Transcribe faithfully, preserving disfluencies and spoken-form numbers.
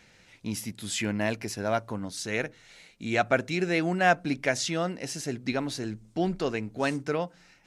institucional que se daba a conocer, y a partir de una aplicación, ese es el, digamos, el punto de encuentro